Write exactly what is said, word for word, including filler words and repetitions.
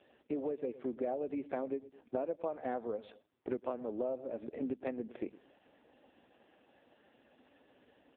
It was a frugality founded not upon avarice, but upon the love of independency.